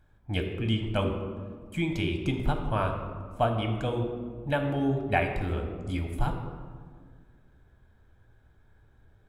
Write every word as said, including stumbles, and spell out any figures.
Nhật Liên Tông chuyên trị kinh Pháp Hoa và niệm câu Nam Mô Đại Thừa Diệu Pháp.